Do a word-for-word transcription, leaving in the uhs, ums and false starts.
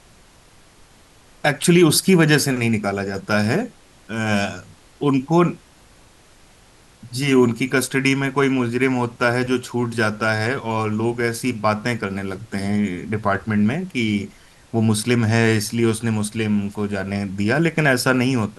Actually उसकी वजह से नहीं निकाला जाता है। अ, उनको, जी, उनकी कस्टडी में कोई मुजरिम होता है जो छूट जाता है, और लोग ऐसी बातें करने लगते हैं डिपार्टमेंट में कि वो मुस्लिम है इसलिए उसने मुस्लिम को जाने दिया, लेकिन ऐसा नहीं होता।